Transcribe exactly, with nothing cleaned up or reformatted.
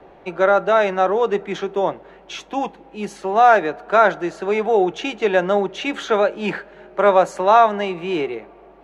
И города и народы, пишет он, чтут и славят каждый своего учителя, научившего их православной вере.